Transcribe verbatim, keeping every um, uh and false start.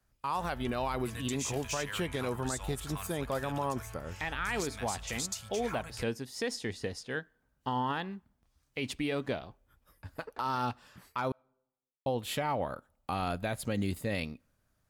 I'll have you know I was eating cold fried chicken over my kitchen sink like a monster. And I was watching old episodes of Sister Sister on H B O Go. uh, I was cold shower. Uh, that's my new thing.